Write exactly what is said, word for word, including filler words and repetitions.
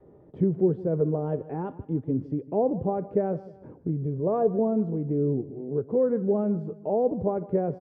two forty-seven Live app. You can see all the podcasts. We do live ones, we do recorded ones, all the podcasts